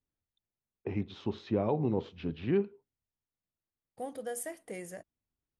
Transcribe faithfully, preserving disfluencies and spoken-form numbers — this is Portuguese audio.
rede social no nosso dia a dia? Com toda certeza.